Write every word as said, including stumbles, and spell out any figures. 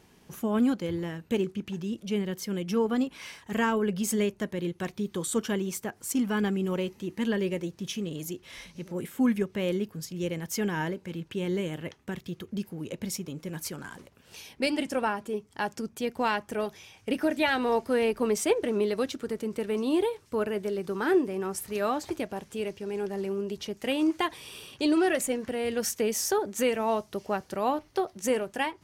Fonio del, per il P P D, Generazione Giovani, Raul Ghisletta per il Partito Socialista, Silvana Minoretti per la Lega dei Ticinesi e poi Fulvio Pelli, consigliere nazionale per il P L R, partito di cui è presidente nazionale. Ben ritrovati a tutti e quattro. Ricordiamo che come sempre in Mille Voci potete intervenire, porre delle domande ai nostri ospiti a partire più o meno dalle undici e trenta. Il numero è sempre lo stesso, zero otto quattro otto zero tre